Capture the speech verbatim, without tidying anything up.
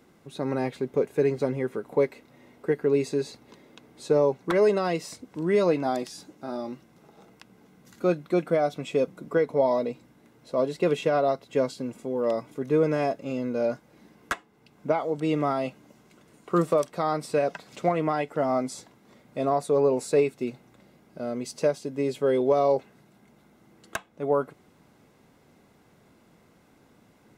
So I'm going to actually put fittings on here for quick, quick releases. So really nice, really nice. Um, good, good craftsmanship, great quality. So I'll just give a shout out to Justin for uh, for doing that, and uh, that will be my proof of concept, twenty microns, and also a little safety. Um, he's tested these very well. They work